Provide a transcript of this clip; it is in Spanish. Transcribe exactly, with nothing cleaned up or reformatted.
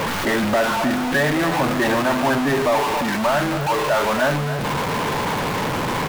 El baptisterio contiene una fuente bautismal octagonal.